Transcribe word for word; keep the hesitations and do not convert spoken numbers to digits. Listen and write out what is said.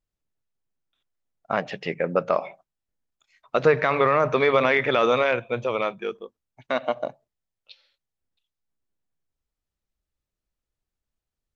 अच्छा ठीक है, बताओ। अच्छा एक काम करो ना, तुम ही बना के खिला दो ना यार, इतना अच्छा बनाती हो तो।